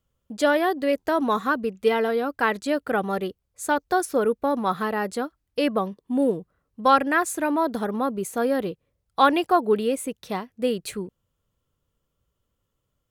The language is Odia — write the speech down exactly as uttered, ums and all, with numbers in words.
ଜୟଦ୍ୱେତ ମହାବିଦ୍ୟାଳୟ କାର୍ଯ୍ୟକ୍ରମରେ ସତସ୍ୱରୂପ ମହାରାଜ ଏବଂ ମୁଁ ବର୍ଣ୍ଣାଶ୍ରମ ଧର୍ମ ବିଷୟରେ ଅନେକଗୁଡ଼ିଏ ଶିକ୍ଷା ଦେଇଛୁ ।